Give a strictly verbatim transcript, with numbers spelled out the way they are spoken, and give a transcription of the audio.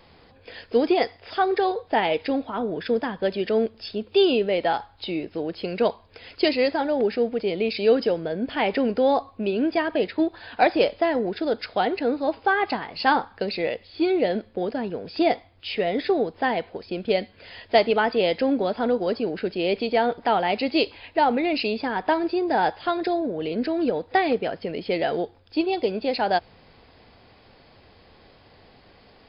足见沧州在中华武术大格局中其地位的举足轻重。确实，沧州武术不仅历史悠久、门派众多、名家辈出，而且在武术的传承和发展上，更是新人不断涌现，权术再谱新篇。在第八届中国沧州国际武术节即将到来之际，让我们认识一下当今的沧州武林中有代表性的一些人物。今天给您介绍的